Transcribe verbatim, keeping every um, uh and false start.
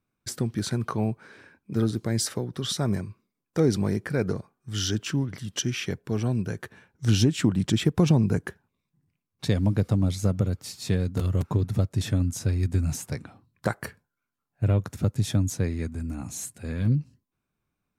z tą piosenką, drodzy Państwo, utożsamiam. To jest moje credo. W życiu liczy się porządek. W życiu liczy się porządek. Czy ja mogę, Tomasz, zabrać Cię do roku dwa tysiące jedenastego? Tak. Rok dwa tysiące jedenasty.